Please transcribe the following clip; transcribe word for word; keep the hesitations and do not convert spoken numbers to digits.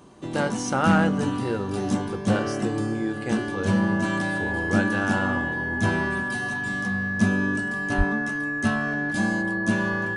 That Silent Hill is the best thing you can play for right now.